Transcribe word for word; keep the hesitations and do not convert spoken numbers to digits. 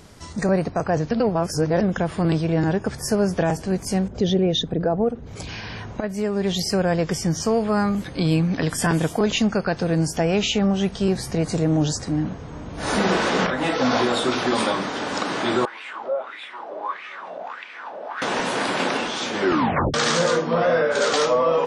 Говорит и показывает это у вас. За микрофона Елена Рыковцева. Здравствуйте. Тяжелейший приговор по делу режиссера Олега Сенцова и Александра Кольченко, которые настоящие мужики встретили мужественно. Понятен для осужденным приговор.